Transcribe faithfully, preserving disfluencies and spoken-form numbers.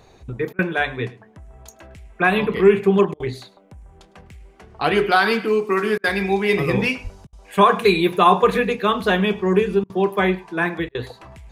different language. Planning okay. to produce two more movies. Are you planning to produce any movie in Hello. Hindi? Shortly, if the opportunity comes, I may produce in four, five languages.